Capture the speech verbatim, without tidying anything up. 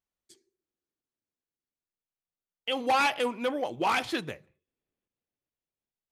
And why? And number one, why should they?